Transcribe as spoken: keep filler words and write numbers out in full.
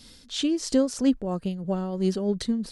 She's still sleepwalking while these old tombstones